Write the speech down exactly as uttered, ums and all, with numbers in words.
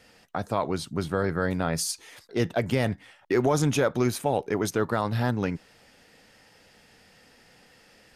I thought was was very, very nice. It again, it wasn't JetBlue's fault. It was their ground handling.